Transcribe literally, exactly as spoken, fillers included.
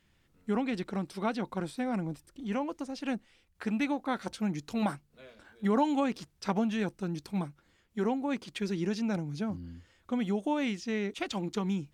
이런 게 이제 그런 두 가지 역할을 수행하는 건데 이런 것도 사실은 근대 국가가 갖추는 유통망 네. 이런 거에 기, 자본주의 어떤 유통망 이런 거에 기초해서 이루어진다는 거죠. 음. 그러면 요거의 이제 최정점이